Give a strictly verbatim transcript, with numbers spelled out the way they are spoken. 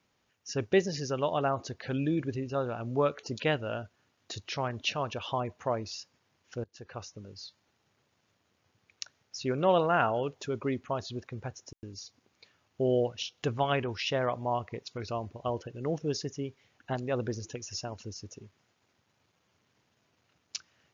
So businesses are not allowed to collude with each other and work together to try and charge a high price for to customers. So you're not allowed to agree prices with competitors or divide or share up markets. For example, I'll take the north of the city and the other business takes the south of the city.